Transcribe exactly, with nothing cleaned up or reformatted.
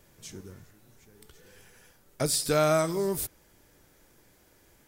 أستغفر